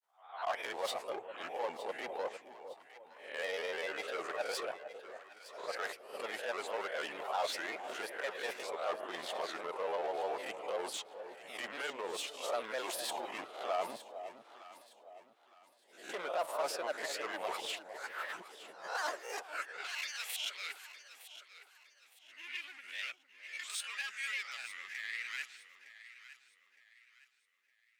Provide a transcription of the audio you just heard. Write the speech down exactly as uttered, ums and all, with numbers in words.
Ακριβώς αυτό. Λοιπόν, ο τύπος δύο χιλιάδες δεκατέσσερα. Το δύο χιλιάδες δώδεκα έγινε φάση, ουσιαστικά έπαιζε στο Dark Queens μαζί με το Hypnos, ημένος σαν μέλος της Google Clan, και μετά αποφάσισε να κλείσει ρημός.